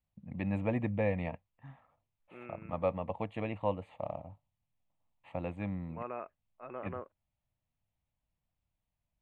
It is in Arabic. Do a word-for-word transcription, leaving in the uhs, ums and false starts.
بالنسبه لي دبان يعني. فما امم. ب... ما باخدش بالي خالص ف... فلازم ما لا، انا كده. انا